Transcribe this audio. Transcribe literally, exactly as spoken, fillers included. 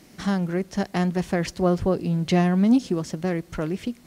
Hungary and the First World War in Germany. He was a very prolific